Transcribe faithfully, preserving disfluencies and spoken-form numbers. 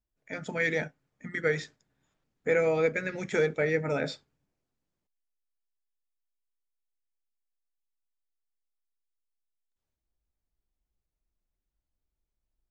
en su mayoría, en mi país. Pero depende mucho del país, es verdad eso.